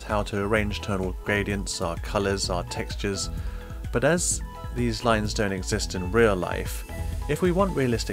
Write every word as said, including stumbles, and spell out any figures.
how to arrange tonal gradients, our colours, our textures, but as these lines don't exist in real life, if we want realistic